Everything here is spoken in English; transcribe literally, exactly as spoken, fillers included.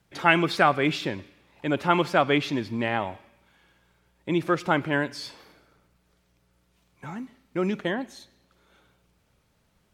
time of salvation, and the time of salvation is now. Any first-time parents? None? No new parents?